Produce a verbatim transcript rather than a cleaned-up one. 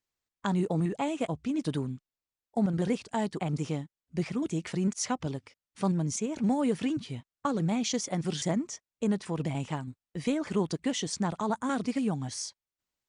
Aan u om uw eigen opinie te doen. Om een bericht uit te eindigen, begroet ik vriendschappelijk, van mijn zeer mooie vriendje, alle meisjes en verzend, in het voorbijgaan, veel grote kusjes naar alle aardige jongens.